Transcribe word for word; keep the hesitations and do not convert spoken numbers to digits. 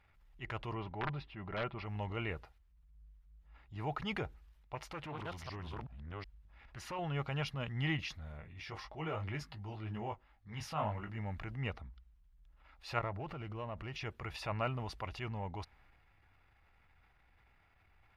и которую с гордостью играют уже много лет. Его книга «Под стать образу Джонни». Писал он ее, конечно, не лично, еще в школе английский был для него не самым любимым предметом. Вся работа легла на плечи профессионального спортивного гос...